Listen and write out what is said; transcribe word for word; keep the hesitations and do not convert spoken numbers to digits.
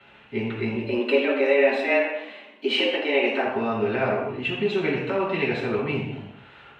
en, en, en qué es lo que debe hacer y siempre tiene que estar podando el árbol. Y yo pienso que el Estado tiene que hacer lo mismo.